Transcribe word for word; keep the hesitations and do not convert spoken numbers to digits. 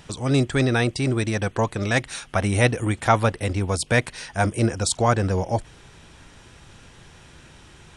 It was only in twenty nineteen where he had a broken leg, but he had recovered and he was back um, in the squad, and they were off.